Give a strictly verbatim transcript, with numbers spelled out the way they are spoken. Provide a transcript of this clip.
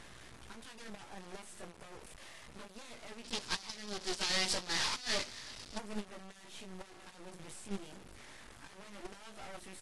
I'm talking about a mix of both. But yet, everything I had in the desires of my heart wasn't even matching what I was receiving. I wanted love, I was receiving